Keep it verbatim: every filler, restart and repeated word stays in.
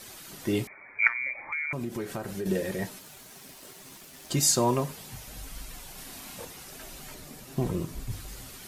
Non li puoi far vedere. Chi sono? Mm.